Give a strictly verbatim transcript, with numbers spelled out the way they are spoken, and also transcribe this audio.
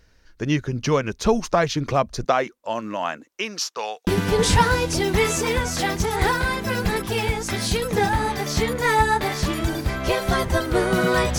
then you can join the Toolstation Club today online, in-store. You can try to resist, try to hide from the kiss, but you know that you know that you can't fight the moonlight